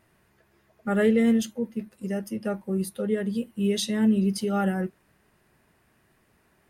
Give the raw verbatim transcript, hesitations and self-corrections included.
Garaileen eskutik idatzitako historiari ihesean iritsi gara Alpeetara.